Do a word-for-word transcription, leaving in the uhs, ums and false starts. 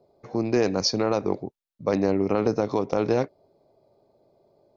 Erakunde nazionala dugu, baina lurraldeetako taldeak...